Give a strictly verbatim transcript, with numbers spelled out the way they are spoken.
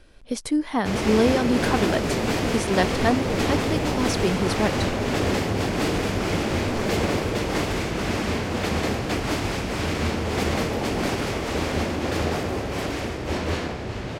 His two hands lay on the coverlet, his left hand tightly clasping his right.